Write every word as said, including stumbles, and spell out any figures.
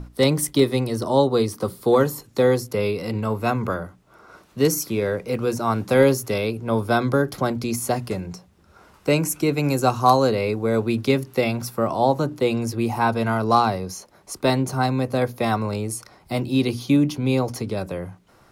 Thanksgiving is always the fourth Thursday in November. This year, it was on Thursday, November twenty-second. Thanksgiving is a holiday where we give thanks for all the things we have in our lives, spend time with our families, and eat a huge meal together.